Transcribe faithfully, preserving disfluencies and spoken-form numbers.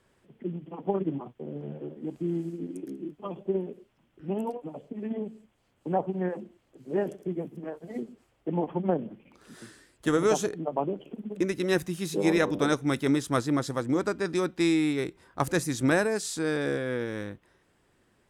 το απόγευμα. Ε, γιατί είμαστε νέοι, δραστήριοι που να έχουν δέσει για την αρχή και μορφωμένους. Και βεβαίως είναι και μια ευτυχή συγκυρία που τον έχουμε και εμείς μαζί μας, Σεβασμιότατε, διότι αυτές τις μέρες ε,